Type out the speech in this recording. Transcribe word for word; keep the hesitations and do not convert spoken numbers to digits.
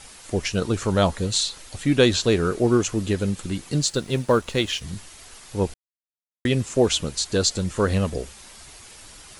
Fortunately for Malchus, a few days later orders were given for the instant embarkation of reinforcements destined for Hannibal.